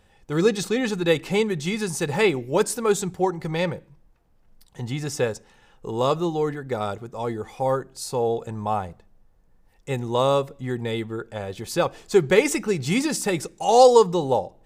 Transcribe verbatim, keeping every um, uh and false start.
The religious leaders of the day came to Jesus and said, hey, what's the most important commandment? And Jesus says, love the Lord your God with all your heart, soul, and mind, and love your neighbor as yourself. So basically, Jesus takes all of the law.